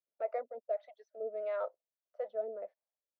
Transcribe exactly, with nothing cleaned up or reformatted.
my grandparents actually just moving out to join my